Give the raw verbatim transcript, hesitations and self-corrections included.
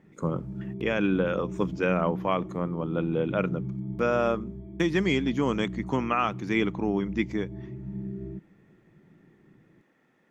يكون يا الضفدع او فالكون ولا الارنب. فشيء جميل يجونك يكون معاك زي الكرو، يمديك